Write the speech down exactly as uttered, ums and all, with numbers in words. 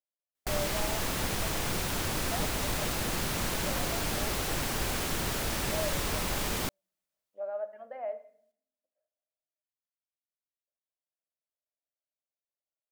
Jogava até no D S.